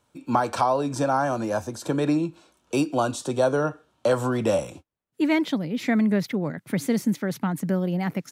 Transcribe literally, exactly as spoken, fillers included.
My colleagues and I on the ethics committee ate lunch together every day. Eventually, Sherman goes to work for Citizens for Responsibility and Ethics